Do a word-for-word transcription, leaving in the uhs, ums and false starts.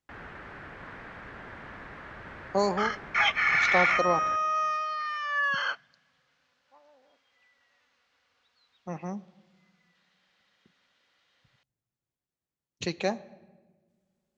हो हो स्टार्ट करो आप। हम्म ठीक है।